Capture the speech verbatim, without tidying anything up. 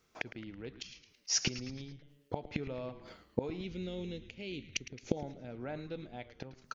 to be rich, skinny, popular, or even own a cape to perform a random act of